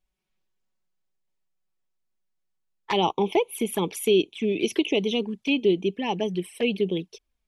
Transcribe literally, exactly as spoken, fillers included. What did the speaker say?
Alors, en fait, c'est simple. C'est, tu, est-ce que tu as déjà goûté de- des plats à base de feuilles de briques?